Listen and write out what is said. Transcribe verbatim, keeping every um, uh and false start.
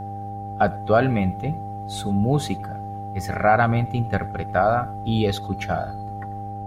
Actualmente, su música es raramente interpretada y escuchada.